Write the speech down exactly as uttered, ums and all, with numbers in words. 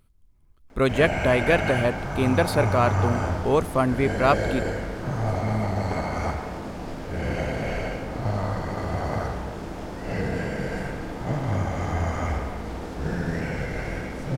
project tiger ਤਹਿਤ ਕੇਂਦਰ ਸਰਕਾਰ ਤੋਂ ਹੋਰ ਫੰਡ ਵੀ ਪ੍ਰਾਪਤ ਕੀਤੇ